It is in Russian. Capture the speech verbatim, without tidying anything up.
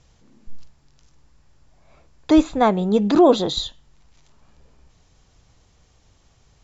ты с нами не дружишь